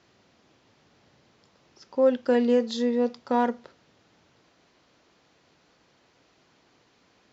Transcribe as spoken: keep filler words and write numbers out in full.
сколько лет живет карп